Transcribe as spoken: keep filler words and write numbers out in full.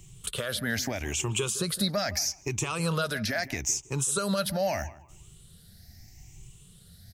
Cashmere sweaters from just sixty bucks, Italian leather jackets, and so much more.